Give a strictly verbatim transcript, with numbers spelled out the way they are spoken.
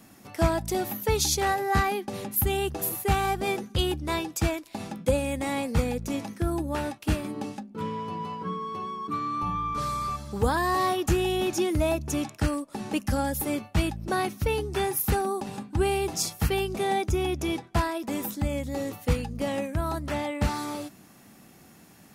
Caught a fish alive. Six, seven, eight, nine, ten. Then I let it go walking. Why did you let it go? Because it bit my finger so. Which finger did it bite? This little finger on the right.